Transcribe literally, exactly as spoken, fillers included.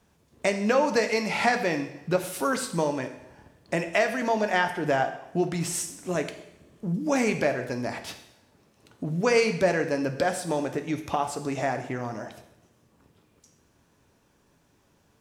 And know that in heaven, the first moment and every moment after that will be like way better than that. Way better than the best moment that you've possibly had here on earth.